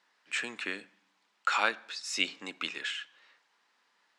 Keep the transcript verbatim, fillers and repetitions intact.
Çünkü kalp zihni bilir.